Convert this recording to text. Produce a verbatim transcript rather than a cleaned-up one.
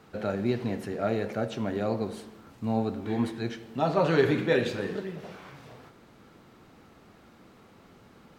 Tā ir vietniece Aija Tačama, Jelgavas novada domas priekš. Nāc, nāc, jau fiks pēris.